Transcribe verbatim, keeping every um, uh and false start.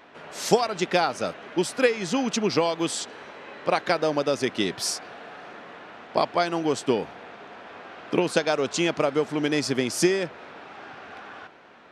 Fora de casa, os três últimos jogos para cada uma das equipes. Papai não gostou. Trouxe a garotinha para ver o Fluminense vencer.